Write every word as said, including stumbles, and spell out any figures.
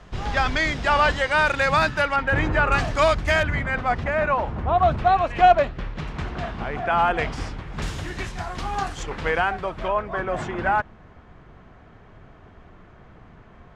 Yamin ya va a llegar, levanta el banderín, ya arrancó Kelvin, el vaquero. Vamos, vamos, Kevin. Ahí está Alex, superando con velocidad.